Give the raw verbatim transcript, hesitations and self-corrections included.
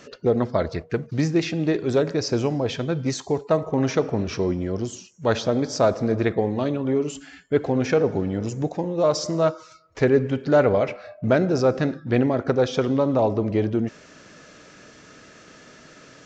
yaptıklarını fark ettim. Biz de şimdi özellikle sezon başlarında Discord'dan konuşa konuşa oynuyoruz. Başlangıç saatinde direkt online oluyoruz ve konuşarak oynuyoruz. Bu konuda aslında tereddütler var. Ben de zaten benim arkadaşlarımdan da aldığım geri dönüş